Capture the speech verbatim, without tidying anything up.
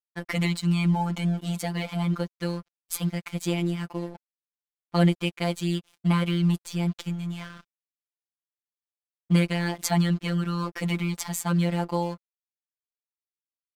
그들 중에 모든 이적을 행한 것도 생각하지 아니하고 어느 때까지 나를 믿지 않겠느냐. 내가 전염병으로 그들을 쳐서 멸하고